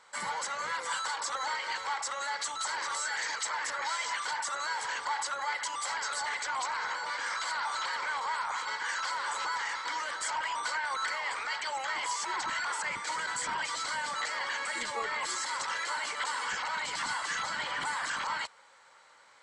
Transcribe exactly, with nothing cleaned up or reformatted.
Rock to the left, rock to the right, rock to the left two times. Rock to the right, rock to the left, rock to the right two times. Now hop, hop, now hop, hop. Do the Tony Brown dance, make your legs shake. I say do the Tony Brown dance, make your legs shake. Honey hop, honey hop, honey hop, honey.